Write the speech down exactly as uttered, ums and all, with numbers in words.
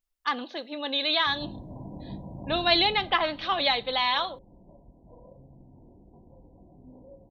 อ่านหนังสือพิมพ์วันนี้หรือยังรู้ไหมเรื่องดังกลายเป็นข่าวใหญ่ไปแล้ว